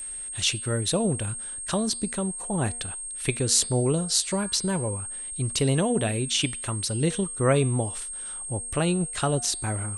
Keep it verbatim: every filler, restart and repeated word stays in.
As she grows older, colours become quieter, figures smaller, stripes narrower, until in old age she becomes a little grey moth or plain coloured sparrow.